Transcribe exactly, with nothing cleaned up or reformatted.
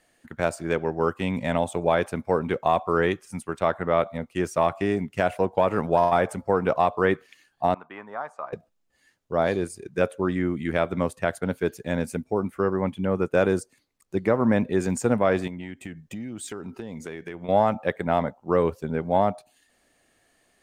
capacity that we're working, and also why it's important to operate, since we're talking about, you know, Kiyosaki and cash flow quadrant, why it's important to operate on the B and the I side, right? Is that's where you you have the most tax benefits. And it's important for everyone to know that that is, the government is incentivizing you to do certain things. They they want economic growth, and they want